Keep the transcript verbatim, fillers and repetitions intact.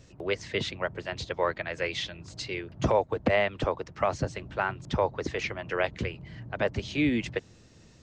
with fishing representative organisations to talk with them, talk with the processing plants, talk with fishermen directly about the huge potential